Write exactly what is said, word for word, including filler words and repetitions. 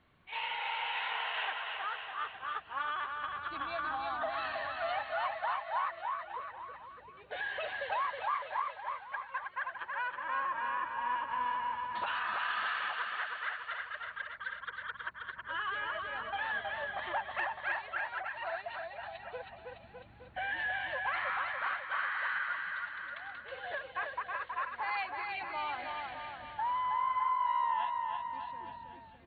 Give me a hug. Hey, give me a hug.